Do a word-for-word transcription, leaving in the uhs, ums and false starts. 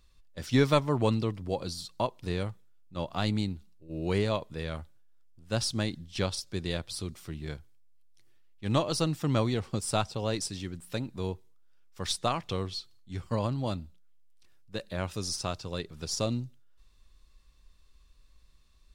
If you've ever wondered what is up there, no, I mean way up there, this might just be the episode for you. You're not as unfamiliar with satellites as you would think, though. For starters, you're on one. The Earth is a satellite of the Sun.